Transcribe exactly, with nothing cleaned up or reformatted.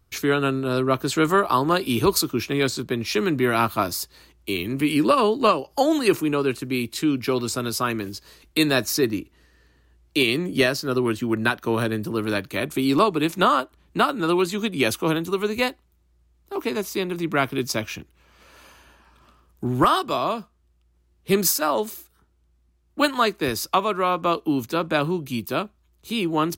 Shviran on uh, Ruckus River, Alma I Hilchsaku Shnei Yosef ben Shimon Bir Achas in V'ilo lo. Only if we know there to be two Joel the son of Simons in that city. In, yes, in other words, you would not go ahead and deliver that get. V'ilo, but if not, not, in other words, you could, yes, go ahead and deliver the get. Okay, that's the end of the bracketed section. Rabbah himself went like this. Avad Rabbah Uvda Behu Gita. He once